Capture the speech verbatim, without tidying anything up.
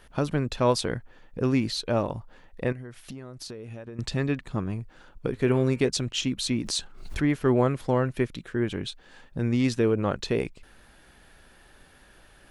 Husband tells her, Elise, Elle, and her fiancé had intended coming, but could only get some cheap seats, three for one floor and fifty cruisers, and these they would not take.